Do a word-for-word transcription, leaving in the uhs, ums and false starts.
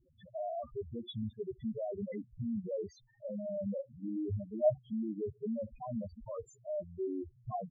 uh, predictions for the two thousand eighteen race, and we have left you with the most timeless parts of the podcast.